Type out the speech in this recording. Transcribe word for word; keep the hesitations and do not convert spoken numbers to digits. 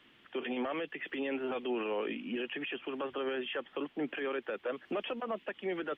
którzy nie mamy tych pieniędzy za dużo i rzeczywiście służba zdrowia jest dzisiaj absolutnym priorytetem, no trzeba nad takimi wydatkami